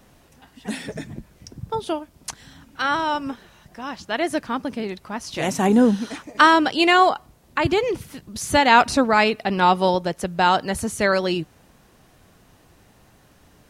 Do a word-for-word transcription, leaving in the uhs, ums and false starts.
Bonjour. Um, gosh, that is a complicated question. Yes, I know. um, you know, I didn't th- set out to write a novel that's about necessarily